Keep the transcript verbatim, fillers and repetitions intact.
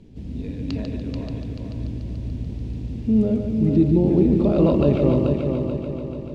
No, we did more. We did quite a lot later on. Later on.